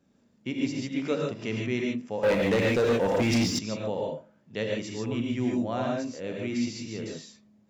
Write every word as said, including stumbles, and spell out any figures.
It is difficult to campaign for an elected office in Singapore that is only due once every six years.